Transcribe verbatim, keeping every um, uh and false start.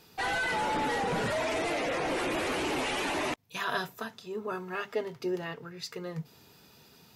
Yeah, uh, fuck you. We're not gonna do that. We're just gonna